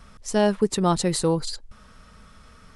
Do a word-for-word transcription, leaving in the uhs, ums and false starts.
Serve with tomato sauce.